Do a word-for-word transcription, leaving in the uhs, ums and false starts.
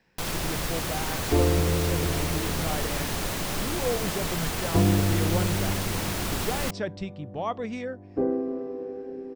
Full back, so you tight end. You were always up in the challenge to be a running back. The Giants had Tiki Barber here.